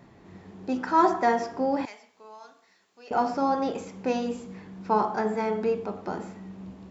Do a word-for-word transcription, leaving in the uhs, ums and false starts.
because the school has grown we also need space for assembly purpose